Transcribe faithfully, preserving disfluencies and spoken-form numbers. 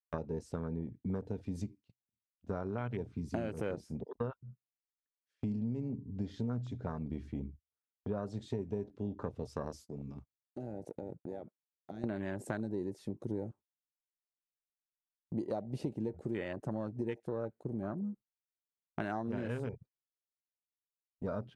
desem hani metafizik derler ya fiziğin Evet evet. ötesinde. O da filmin dışına çıkan bir film. Birazcık şey Deadpool kafası aslında. Evet evet ya aynen yani seninle de iletişim kuruyor. Bir, ya bir şekilde kuruyor yani tam olarak direkt olarak kurmuyor ama hani Ya anlıyorsun. evet. Ya